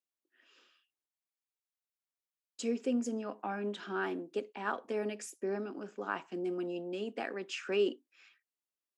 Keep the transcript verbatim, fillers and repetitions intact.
Do things in your own time. Get out there and experiment with life. And then when you need that retreat,